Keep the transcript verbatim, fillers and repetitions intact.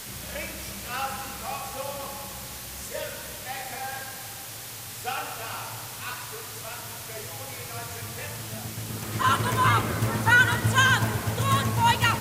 Ringstraßenkorsum, Zirkecke, Sonntag, achtundzwanzigster Juni neunzehnhundertvierzig. Autobahn!